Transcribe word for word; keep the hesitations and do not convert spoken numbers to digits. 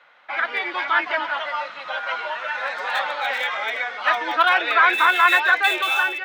हिंदुस्तान के अंदर दूसरा इमरान खान लाना चाहता है हिंदुस्तान के